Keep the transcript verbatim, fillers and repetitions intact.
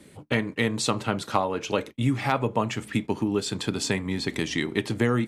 and, and sometimes college, like you have a bunch of people who listen to the same music as you. It's very